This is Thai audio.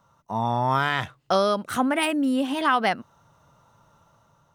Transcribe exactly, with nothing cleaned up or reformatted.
อ๋อ เออ เขาไม่ได้มีให้เราแบบ